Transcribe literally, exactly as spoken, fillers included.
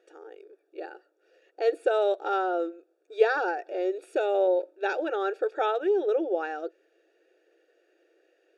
time. Yeah. And so, um, yeah. And so that went on for probably a little while.